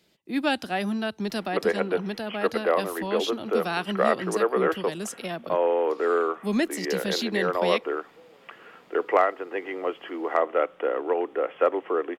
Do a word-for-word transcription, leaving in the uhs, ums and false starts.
Über dreihundert Mitarbeiterinnen und Mitarbeiter erforschen und bewahren hier unser kulturelles Erbe. Womit sich die verschiedenen Projekte